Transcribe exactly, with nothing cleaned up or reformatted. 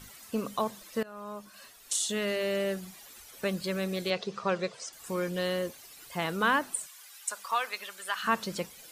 im o to, czy będziemy mieli jakikolwiek wspólny temat, cokolwiek, żeby zahaczyć jak